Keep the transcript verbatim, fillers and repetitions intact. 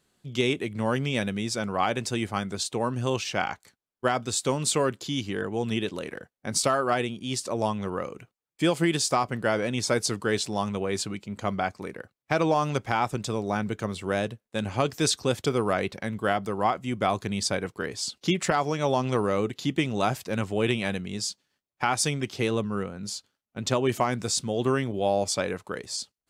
gate ignoring the enemies and ride until you find the Stormhill Shack. Grab the Stone Sword key here, we'll need it later, and start riding east along the road. Feel free to stop and grab any sites of grace along the way so we can come back later. Head along the path until the land becomes red, then hug this cliff to the right and grab the Rotview Balcony site of grace. Keep traveling along the road, keeping left and avoiding enemies, passing the Caelem ruins, until we find the Smoldering Wall site of grace.